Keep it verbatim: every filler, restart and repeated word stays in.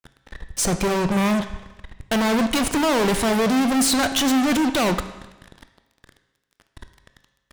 said the old man, and I would give them all if I would even so much as a little dog.